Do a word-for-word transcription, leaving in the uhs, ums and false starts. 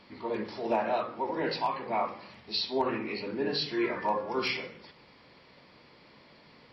You go ahead and pull that up. What we're going to talk about this morning is a ministry above worship.